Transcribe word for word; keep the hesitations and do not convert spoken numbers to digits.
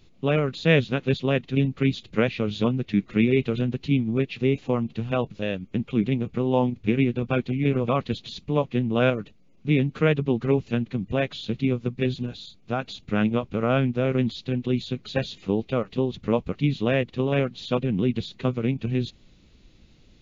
Laird says that this led to increased pressures on the two creators and the team which they formed to help them, including a prolonged period about a year of artists blocking Laird. The incredible growth and complexity of the business that sprang up around their instantly successful Turtles properties led to Laird suddenly discovering to his